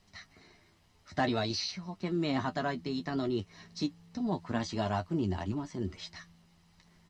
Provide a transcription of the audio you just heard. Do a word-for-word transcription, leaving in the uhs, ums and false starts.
二人は一生懸命働いていたのに、ちっとも暮らしが楽になりませんでした。